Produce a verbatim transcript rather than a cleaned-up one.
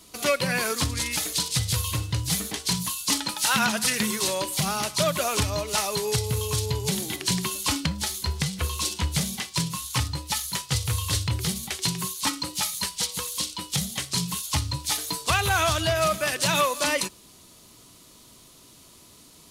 tó dẹrù rí àdìrí ọ̀fà tó dọ̀lọ́lá o.